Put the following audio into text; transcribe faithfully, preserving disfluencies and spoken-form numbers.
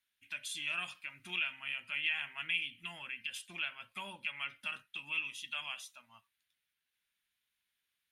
peaks siia rohkem tulema ja ka jääma neid noori, kes tulevad kaugemalt Tartu võlusid avastama.